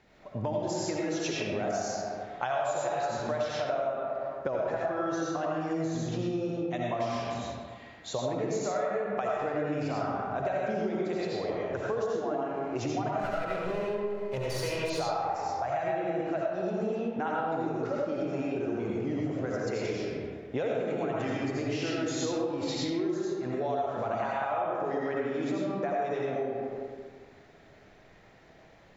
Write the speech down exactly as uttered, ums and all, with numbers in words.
boneless, skinless chicken breasts. I also have some fresh cut up bell peppers, onions, zucchini, and mushrooms. So I'm going to get started by threading these on. I've got a few great tips for you. The first one is you want to cut everything in the same size. By having everything cut evenly, not only will it cook evenly, but it will be a beautiful presentation. The other thing you want to do is make sure you soak these skewers in water for about a half hour before you're ready to use them. That way they won't